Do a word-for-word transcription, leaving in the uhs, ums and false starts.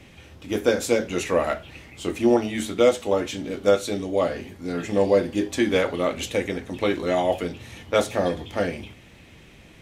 to get that set just right. So if you want to use the dust collection, that's in the way. There's no way to get to that without just taking it completely off, and that's kind of a pain.